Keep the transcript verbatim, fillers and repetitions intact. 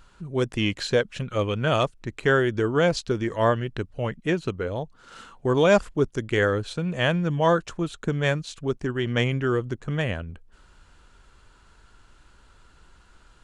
with the exception of enough to carry the rest of the army to Point Isabel, were left with the garrison, and the march was commenced with the remainder of the command.